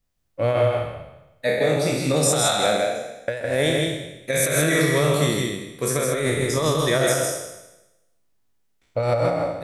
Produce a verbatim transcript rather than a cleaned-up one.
Ah, É como assim, nossa senhora. é, hein? Esses amigos vão que você vai saber, são crianças. Ah,